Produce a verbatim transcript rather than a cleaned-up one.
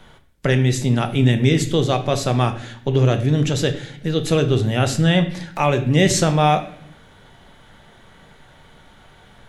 premiestniť na iné miesto, zápas sa má odohrať v inom čase. Je to celé dosť nejasné, ale dnes sa má